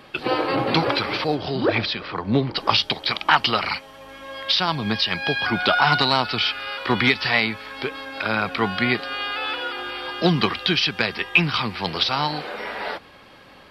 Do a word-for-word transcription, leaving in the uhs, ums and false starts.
Dokter Vogel heeft zich vermomd als dokter Adler. Samen met zijn popgroep de Aderlaters probeert hij... Be, uh, probeert... Ondertussen bij de ingang van de zaal...